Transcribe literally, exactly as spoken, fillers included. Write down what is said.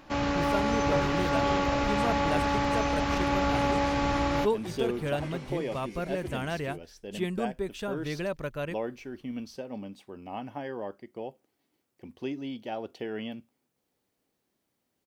पिसांनी बनवलेला किंवा प्लास्टिकचा प्रक्षेपक आहे, जो इतर खेळांमध्ये वापरल्या जाणाऱ्या चेंडूंपेक्षा वेगळ्या प्रकारे larger human settlements were non-hierarchical, completely egalitarian.